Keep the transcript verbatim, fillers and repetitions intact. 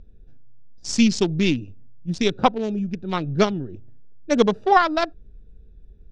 Cecil B. You see a couple of them when you get to Montgomery. Nigga, before I left